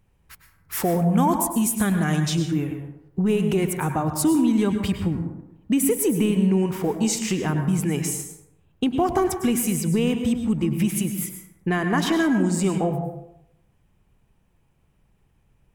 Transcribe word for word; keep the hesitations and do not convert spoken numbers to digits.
For northeastern Nigeria, wey get about two million people, the city dey known for history and business. Important places where people dey visit na National Museum of